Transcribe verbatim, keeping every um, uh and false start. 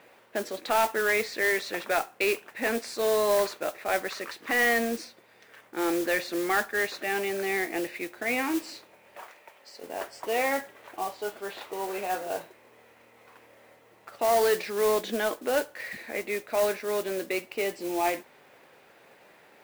pencil top erasers. There's about eight pencils, about five or six pens. Um, there's some markers down in there and a few crayons. So that's there. Also for school we have a college ruled notebook. I do college ruled in the big kids and wide